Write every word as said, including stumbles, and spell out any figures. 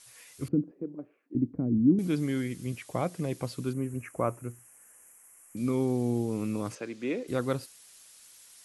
O Santos rebaixou, ele caiu em dois mil e vinte e quatro, né? E passou dois mil e vinte e quatro no, numa Série B. E agora